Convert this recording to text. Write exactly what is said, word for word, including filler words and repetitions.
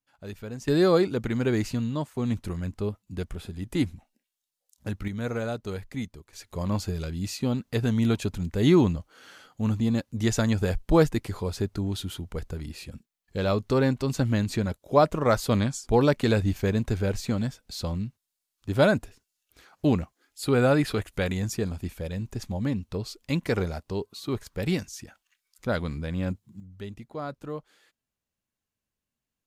A diferencia de hoy, la primera visión no fue un instrumento de proselitismo. El primer relato escrito que se conoce de la visión es de mil ochocientos treinta y uno, unos diez años después de que José tuvo su supuesta visión. El autor entonces menciona cuatro razones por las que las diferentes versiones son diferentes. Uno, su edad y su experiencia en los diferentes momentos en que relató su experiencia. Claro, cuando tenía veinticuatro,